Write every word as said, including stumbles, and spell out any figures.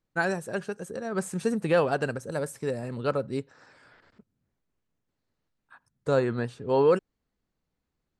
انا عايز اسالك شويه اسئله بس مش لازم تجاوب عادي، انا بسالها بس كده يعني مجرد ايه. طيب ماشي، هو بيقول